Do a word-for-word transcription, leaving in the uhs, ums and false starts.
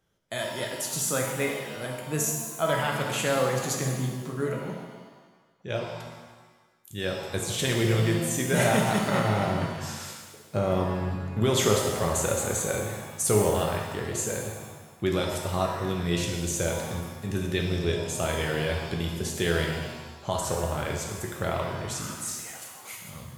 Uh, yeah, it's just like they like this other half of the show is just going to be brutal. Yep. Yeah, it's a shame we don't get to see that. um, we'll trust the process, I said. So will I, Gary said. We left the hot illumination of the set and into the dimly lit side area beneath the staring, hostile eyes of the crowd in their seats.